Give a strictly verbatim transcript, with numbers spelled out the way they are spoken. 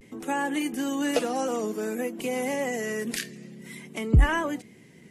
Probably do it all over again. And now it